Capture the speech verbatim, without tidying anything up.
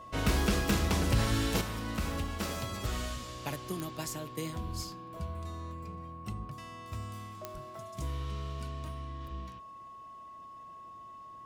Per tu no passa el temps.